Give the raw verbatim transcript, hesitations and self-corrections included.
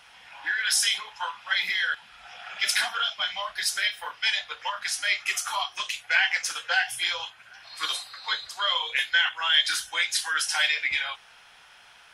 You're going to see Hooper right here. Gets covered up by Marcus Maye for a minute, but Marcus Maye gets caught looking back into the backfield for the quick throw, and Matt Ryan just waits for his tight end to get open.